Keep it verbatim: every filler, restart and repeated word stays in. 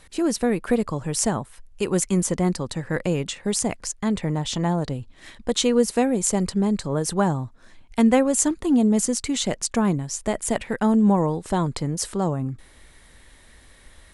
She was very critical herself. It was incidental to her age, her sex, and her nationality. But she was very sentimental as well, and there was something in Missus Touchette's dryness that set her own moral fountains flowing.